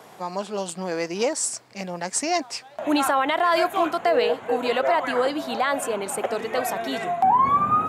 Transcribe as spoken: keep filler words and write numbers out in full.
Vamos los nueve diez en un accidente. Unisabana Radio punto T V cubrió el operativo de vigilancia en el sector de Teusaquillo.